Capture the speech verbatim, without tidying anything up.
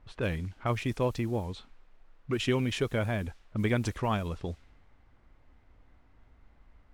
Stane how she thought he was, but she only shook her head and began to cry a little.